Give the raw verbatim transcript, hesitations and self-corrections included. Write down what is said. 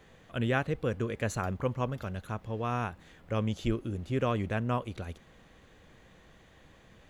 อนุญาตให้เปิดดูเอกสารพร้อมๆกันก่อนนะครับเพราะว่าเรามีคิวอื่นที่รออยู่ด้านนอกอีกหลาย